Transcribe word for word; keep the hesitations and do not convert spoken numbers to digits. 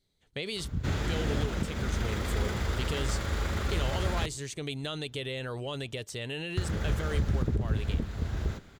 Maybe just build a little kicker's wing for him because, you know, otherwise there's going to be none that get in or one that gets in, and it is a very important part of the game.